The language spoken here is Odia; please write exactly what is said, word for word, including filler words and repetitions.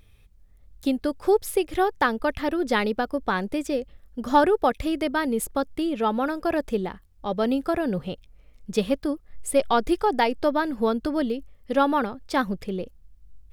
କିନ୍ତୁ ଖୁବ୍ ଶୀଘ୍ର ତାଙ୍କଠାରୁ ଜାଣିବାକୁ ପାଆନ୍ତି ଯେ ଘରୁ ପଠେଇଦେବା ନିଷ୍ପତ୍ତି ରମଣଙ୍କର ଥିଲା, ଅବନୀଙ୍କର ନୁହେଁ, ଯେହେତୁ ସେ ଅଧିକ ଦାୟିତ୍ୱବାନ ହୁଅନ୍ତୁ ବୋଲି ରମଣ ଚାହୁଁଥିଲେ ।